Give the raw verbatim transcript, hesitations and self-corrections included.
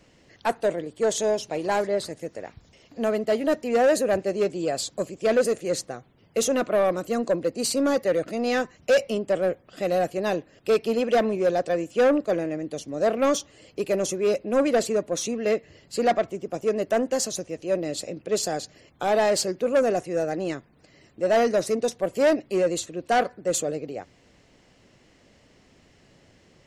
actos religiosos, bailables, etcétera. noventa y una actividades durante diez días, oficiales de fiesta. Es una programación completísima, heterogénea e intergeneracional, que equilibra muy bien la tradición con los elementos modernos y que no hubiera sido posible sin la participación de tantas asociaciones, empresas. Ahora es el turno de la ciudadanía, de dar el doscientos por ciento y de disfrutar de su alegría.